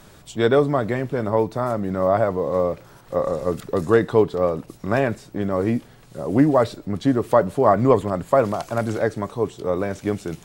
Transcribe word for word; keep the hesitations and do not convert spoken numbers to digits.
Yeah, that was my game plan the whole time. You know, I have a a, a, a great coach, uh, Lance. You know, he uh, we watched Machida fight before. I knew I was going to have to fight him, and I just asked my coach, uh, Lance Gibson,